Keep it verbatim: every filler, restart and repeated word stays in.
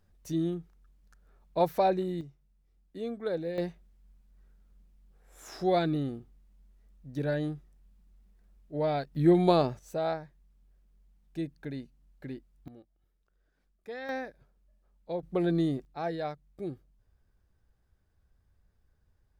Ti ofali ingwele fuani girai wa yuma sa kikri kri mu ke okpulni ayaku